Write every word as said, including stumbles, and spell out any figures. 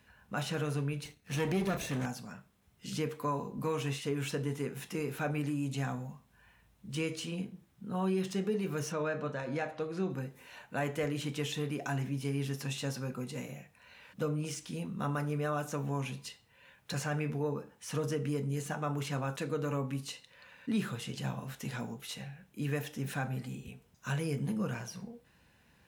Ma się rozumieć, że bieda przylazła. Zdziewko gorzej się już wtedy ty, w tej familii działo. Dzieci, no jeszcze byli wesołe, bo da, jak to zuby. Lajteli się cieszyli, ale widzieli, że coś się złego dzieje. Do miski mama nie miała co włożyć. Czasami było srodze biednie, sama musiała czego dorobić. Licho się działo w tej chałupcie i we w tej familii. Ale jednego razu